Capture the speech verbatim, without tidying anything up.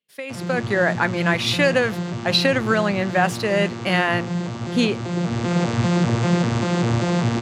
Facebook, you're, I mean, I should have, I should have really invested, and he